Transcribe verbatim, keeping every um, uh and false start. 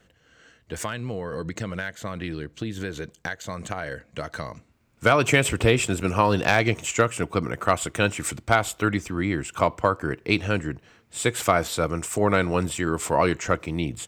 To find more or become an Axon dealer, please visit axon tire dot com. Valley Transportation has been hauling ag and construction equipment across the country for the past thirty-three years. Call Parker at eight hundred, six five seven, four nine one zero for all your trucking needs.